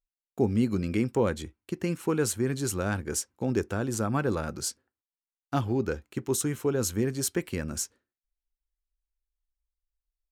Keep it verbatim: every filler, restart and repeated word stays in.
Comigo ninguém pode, que tem folhas verdes largas, com detalhes amarelados. Arruda, que possui folhas verdes pequenas.